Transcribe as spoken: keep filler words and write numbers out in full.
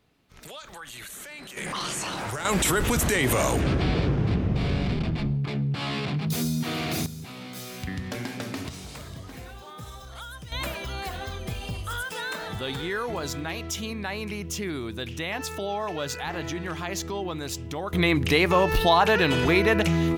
What were you thinking? Awesome. Round Trip with Davo. The year was nineteen ninety-two. The dance floor was at a junior high school when this dork named Davo plotted and waited